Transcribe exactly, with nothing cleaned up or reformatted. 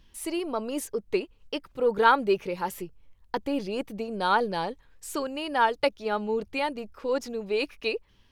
ਸ੍ਰੀ ਮੰਮੀਜ਼ ਉੱਤੇ ਇੱਕ ਪ੍ਰੋਗਰਾਮ ਦੇਖ ਰਿਹਾ ਸੀ ਅਤੇ ਰੇਤ ਦੇ ਨਾਲ ਨਾਲ ਸੋਨੇ ਨਾਲ ਢੱਕੀਆਂ ਮੂਰਤੀਆਂ ਦੀ ਖੋਜ ਨੂੰ ਵੇਖ ਕੇ